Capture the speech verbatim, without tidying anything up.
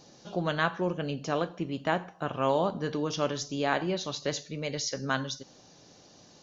recomanable organitzar l'activitat a raó de dues hores diàries les tres primeres setmanes de juny.